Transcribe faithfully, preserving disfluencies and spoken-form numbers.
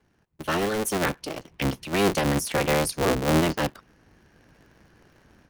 Violence erupted and three demonstrators were wounded by